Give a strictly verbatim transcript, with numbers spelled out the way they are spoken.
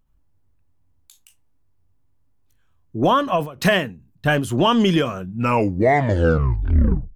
one over ten times one million. Now one.